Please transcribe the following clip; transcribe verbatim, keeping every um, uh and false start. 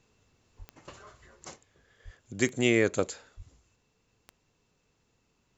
дык не этот